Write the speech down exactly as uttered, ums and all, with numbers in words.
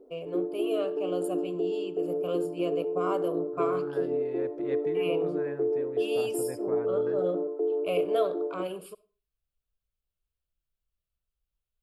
é, não tem aquelas avenidas, aquelas vias adequadas, um parque. Aí é, é perigoso, é, né? Não ter um espaço isso, adequado, né? Aham. É, não, a influência